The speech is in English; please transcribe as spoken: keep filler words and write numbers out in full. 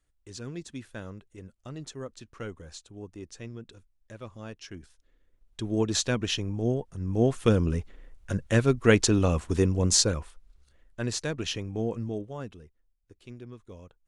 is only to be found in uninterrupted progress toward the attainment of ever higher truth, toward establishing more and more firmly an ever greater love within oneself, and establishing more and more widely the kingdom of God